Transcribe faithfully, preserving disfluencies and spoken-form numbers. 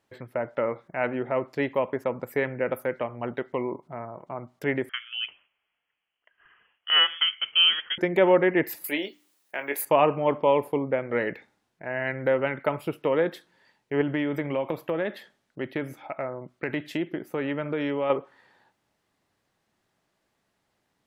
factor, as you have three copies of the same data set on multiple uh, on three different. Think about it, it's free and it's far more powerful than RAID. And uh, when it comes to storage, you will be using local storage, which is uh, pretty cheap. So even though you are